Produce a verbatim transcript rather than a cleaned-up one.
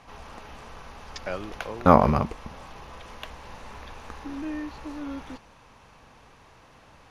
L O Oh, I'm up.